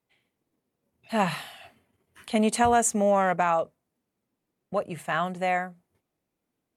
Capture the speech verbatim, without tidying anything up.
Can you tell us more about what you found there?